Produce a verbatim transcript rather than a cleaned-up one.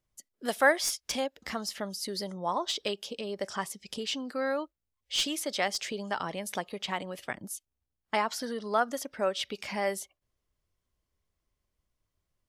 The first tip comes from Susan Walsh, aka the Classification Guru. She suggests treating the audience like you're chatting with friends. I absolutely love this approach because